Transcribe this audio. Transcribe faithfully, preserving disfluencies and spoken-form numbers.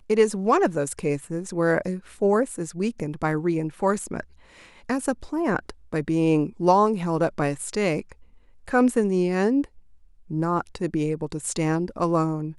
It is one of those cases where a force is weakened by reinforcement, as a plant, by being long held up by a stake, comes in the end not to be able to stand alone.